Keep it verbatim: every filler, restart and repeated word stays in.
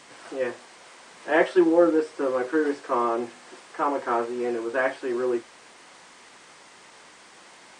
Yeah. I actually wore this to my previous con, Kamikaze, and it was actually really